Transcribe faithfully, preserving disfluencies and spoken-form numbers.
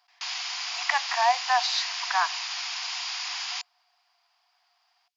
Не какая-то ошибка.